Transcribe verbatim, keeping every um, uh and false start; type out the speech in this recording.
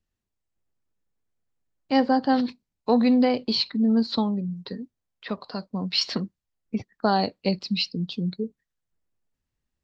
Ya zaten o günde iş günümün son günüydü. Çok takmamıştım. İstifa etmiştim çünkü.